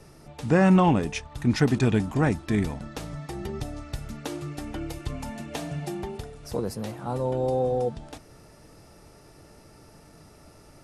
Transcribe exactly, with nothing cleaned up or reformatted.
Their knowledge contributed a great deal. そうですね。あのー